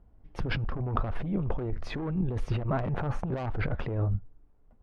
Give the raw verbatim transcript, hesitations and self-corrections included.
Zwischen Tomographie und Projektion lässt sich am einfachsten grafisch erklären.